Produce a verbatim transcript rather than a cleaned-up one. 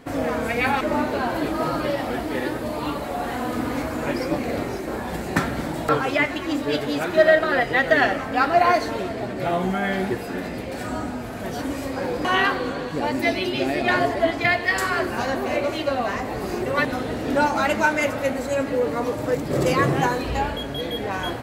Iar pichis-pichis, pielelmale, nätă, ia mă rași. No, are cu a mers pentru să-i împurc, am făcut de ea,